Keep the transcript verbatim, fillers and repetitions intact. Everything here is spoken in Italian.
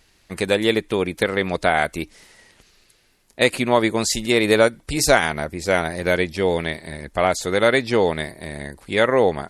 anche dagli elettori terremotati. Ecco i nuovi consiglieri della Pisana, Pisana è la regione, eh, Palazzo della Regione, eh, qui a Roma,